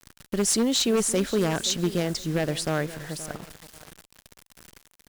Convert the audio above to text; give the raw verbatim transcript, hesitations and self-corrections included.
But as soon as she was safely out, she began to be rather sorry for herself.